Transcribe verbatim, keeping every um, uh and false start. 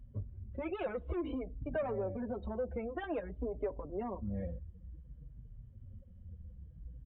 되게 열심히 뛰더라고요. 그래서 저도 굉장히 열심히 뛰었거든요. 네.